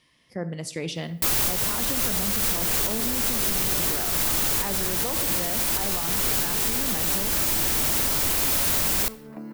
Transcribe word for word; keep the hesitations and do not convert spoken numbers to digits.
administration. My passion for mental health only continued to grow. As a result of this, I launched Mastering Your Mental.